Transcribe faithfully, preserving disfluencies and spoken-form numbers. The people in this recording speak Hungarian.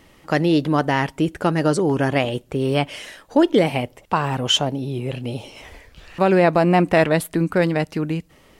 A négy madár titka, meg az óra rejtélye. Hogy lehet párosan írni? Valójában nem terveztünk könyvet, Judit.